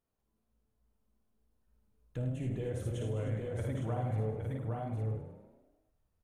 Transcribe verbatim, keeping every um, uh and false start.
Don't you dare switch away. I think rhymes are, I think rhymes are